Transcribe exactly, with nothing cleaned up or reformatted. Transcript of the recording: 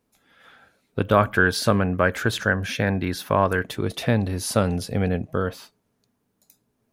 The Doctor is summoned by Tristram Shandy's father to attend his son's imminent birth.